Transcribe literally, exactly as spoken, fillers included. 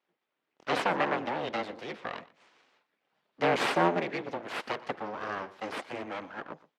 I saw Remember Now doesn't pay for it. There are so many people that were skeptical of this new number.